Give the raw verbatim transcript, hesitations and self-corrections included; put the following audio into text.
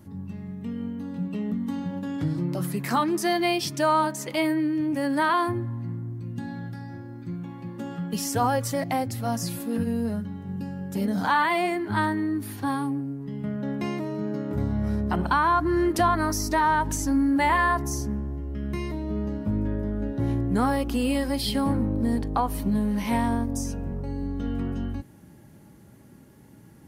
Doch wie konnte ich dorthin gelangen? Ich sollte etwas für den Reim anfangen. Am Abend donnerstags im März, neugierig und mit offenem Herz.